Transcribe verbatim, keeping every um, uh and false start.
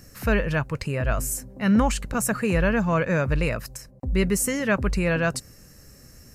för rapporteras. En norsk passagerare har överlevt. B B C rapporterar att